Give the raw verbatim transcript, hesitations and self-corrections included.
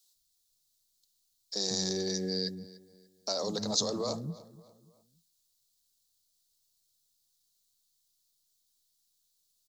إيه، اقول لك انا سؤال بقى.